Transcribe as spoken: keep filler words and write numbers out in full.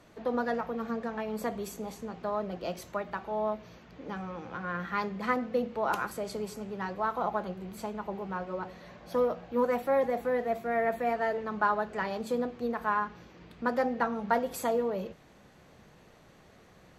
Tumagal ako ng hanggang ngayon sa business na to. Nag-export ako ng mga uh, hand, handmade po ang accessories na ginagawa ko. Ako nag-design ako, gumagawa. So, yung refer, refer, refer, referral ng bawat client, yun ang pinaka magandang balik sa'yo eh.